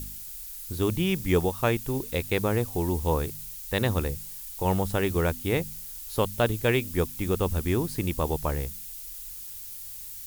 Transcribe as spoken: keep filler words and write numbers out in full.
যদি ব্যৱসায়টো একেবাৰে সৰু হয়, তেনেহ'লে কৰ্মচাৰীগৰাকীয়ে স্বত্বাধিকাৰীক ব্যক্তিগতভাৱেও চিনি পাব পাৰে।